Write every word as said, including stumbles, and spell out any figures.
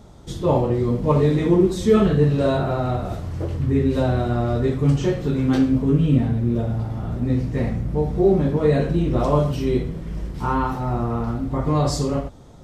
Storico, un po' l'evoluzione del, del, del concetto di malinconia nel, nel tempo, come poi arriva oggi a, a, in qualche modo a sovrapporre